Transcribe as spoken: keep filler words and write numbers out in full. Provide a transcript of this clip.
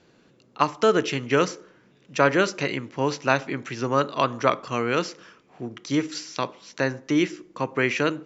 after the changes judges can impose life imprisonment on drug couriers who give substantive cooperation